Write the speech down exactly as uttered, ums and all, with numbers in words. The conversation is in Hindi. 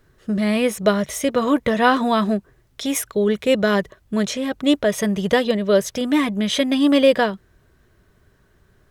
मैं इस बात से बहुत डरा हुआ हूँ कि स्कूल के बाद मुझे अपनी पसंदीदा यूनिवर्सिटी में एडमिशन नहीं मिलेगा।